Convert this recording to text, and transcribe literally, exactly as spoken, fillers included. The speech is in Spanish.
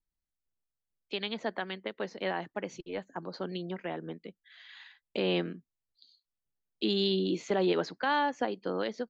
Tienen exactamente pues edades parecidas, ambos son niños realmente. Em, y se la lleva a su casa y todo eso.